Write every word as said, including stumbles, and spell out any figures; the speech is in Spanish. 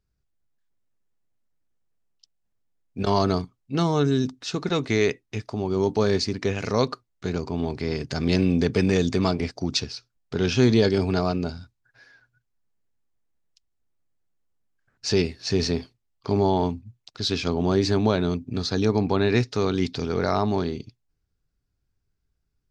No, no. No, el- yo creo que es como que vos podés decir que es rock, pero como que también depende del tema que escuches. Pero yo diría que es una banda. Sí, sí, sí. Como, qué sé yo, como dicen, bueno, nos salió a componer esto, listo, lo grabamos y